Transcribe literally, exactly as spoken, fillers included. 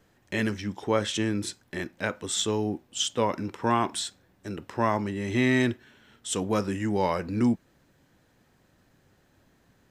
interview questions, and episode starting prompts in the palm of your hand. So whether you are a new